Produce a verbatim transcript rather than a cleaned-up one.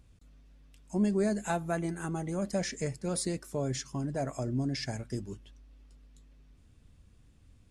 او میگوید اولین عملیاتش احداث یک فاحشهخانه در آلمان شرقی بود.